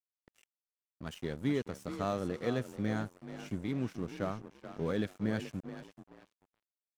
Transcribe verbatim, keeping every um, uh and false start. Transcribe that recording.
מה שיביא את השכר ל-אלף מאה שבעים ושלוש או אלף מאה